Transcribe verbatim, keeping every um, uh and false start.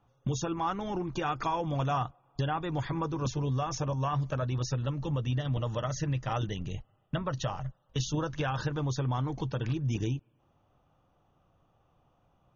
मुसलमानों और उनके आकाओ मौला जनाब मोहम्मद रसूलुल्लाह सल्लल्लाहु अलैहि वसल्लम को मदीना मुनव्वरा से निकाल देंगे। नंबर चार, इस सूरत के आखिर में मुसलमानों को तरगीब दी गई